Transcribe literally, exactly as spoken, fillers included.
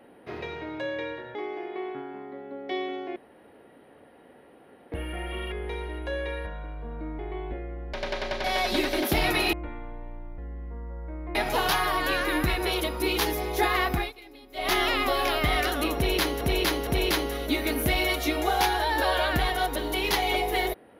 You can tear me apart, you can rip me to pieces, try breaking me down, but I'll never be beaten, beaten, beaten. You can say that you won, but I'll never believe it.